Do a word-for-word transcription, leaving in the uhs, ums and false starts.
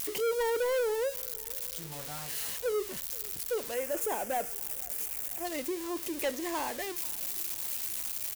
คีโมได้ไหมคีโมได้ต่อไปรักษาแบบอะไรที่เขากินกัญชาได้